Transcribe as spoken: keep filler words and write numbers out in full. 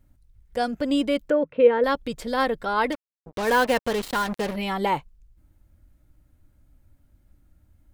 Company दे धोखे आह्‌ला पिछला रिकार्ड बड़ा गै परेशान करने आह्‌ला ऐ।